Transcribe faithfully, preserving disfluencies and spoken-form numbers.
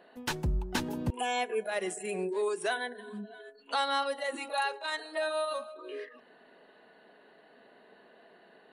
Everybody sing goes on. Come out with the zigzag bando.